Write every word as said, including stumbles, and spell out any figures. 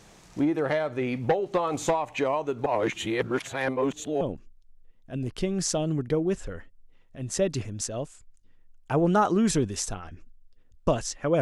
We either have the bolt-on soft jaw that she ever most slow. And the king's son would go with her, and said to himself, I will not lose her this time. But, however,